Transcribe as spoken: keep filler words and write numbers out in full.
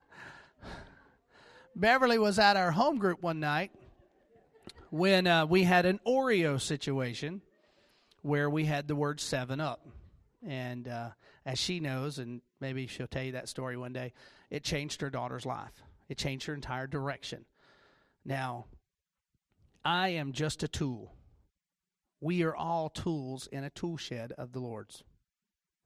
Beverly was at our home group one night when uh, we had an Oreo situation where we had the word seven up. And uh, as she knows, and maybe she'll tell you that story one day, it changed her daughter's life. It changed her entire direction. Now, I am just a tool. We are all tools in a tool shed of the Lord's.